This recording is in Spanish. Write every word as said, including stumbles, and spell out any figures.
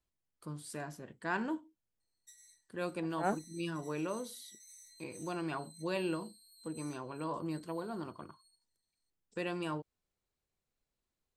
que sea cercano. Creo que no, Ajá. porque mis abuelos, eh, bueno, mi abuelo, porque mi abuelo, mi otro abuelo no lo conozco, pero mi abuelo